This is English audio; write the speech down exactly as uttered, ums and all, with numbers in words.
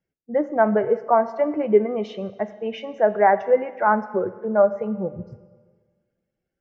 This number is constantly diminishing as patients are gradually transferred to nursing homes.